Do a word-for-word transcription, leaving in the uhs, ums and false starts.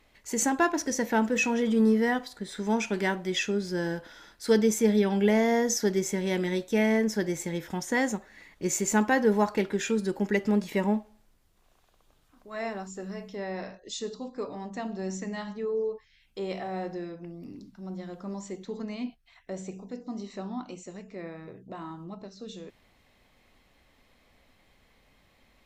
C'est sympa parce que ça fait un peu changer d'univers, parce que souvent je regarde des choses, euh, soit des séries anglaises, soit des séries américaines, soit des séries françaises, et c'est sympa de voir quelque chose de complètement différent. Ouais, alors c'est vrai que je trouve qu'en termes de scénario et euh, de hum, comment dire comment c'est tourné, euh, c'est complètement différent et c'est vrai que ben moi perso je